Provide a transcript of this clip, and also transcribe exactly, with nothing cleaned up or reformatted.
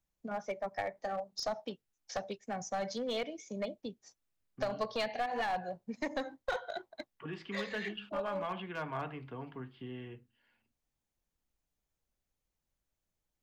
não aceitam cartão, só Pix. Só Pix não, só dinheiro em si, nem Pix. Então, hum. um pouquinho atrasado. Por isso que muita gente fala mal de Gramado, então, porque